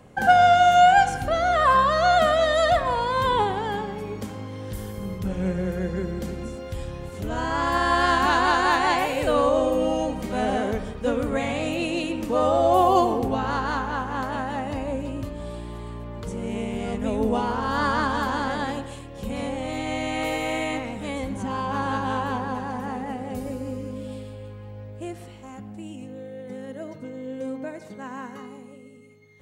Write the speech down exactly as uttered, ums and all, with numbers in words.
Birds fly, birds fly over the rainbow wide. Then why can't I? If happy little bluebirds fly